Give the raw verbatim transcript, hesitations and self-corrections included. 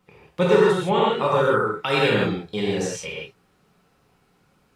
But there was one other item in this cake.